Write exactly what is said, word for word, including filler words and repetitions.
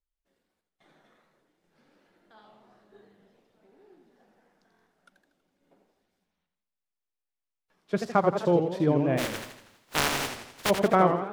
Just have a talk to your neighbour. Talk about